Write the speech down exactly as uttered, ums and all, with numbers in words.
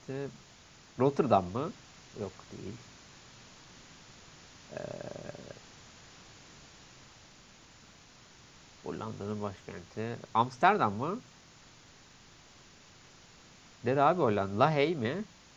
Ee, Rotterdam mı? Yok değil. Ee, Hollanda'nın başkenti. Amsterdam mı? Nere abi Hollanda? La Haye mi?